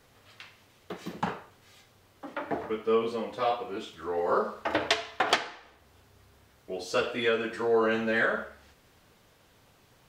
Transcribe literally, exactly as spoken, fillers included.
Put those on top of this drawer. We'll set the other drawer in there.